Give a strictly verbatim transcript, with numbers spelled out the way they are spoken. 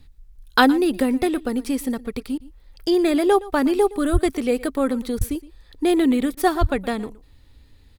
అన్ని గంటలు పనిచేసినప్పటికీ, ఈ నెలలో పనిలో పురోగతి లేకపోవడం చూసి నేను నిరుత్సాహపడ్డాను.